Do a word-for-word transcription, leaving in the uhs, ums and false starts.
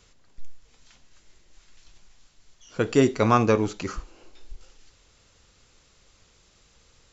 хоккей команда русских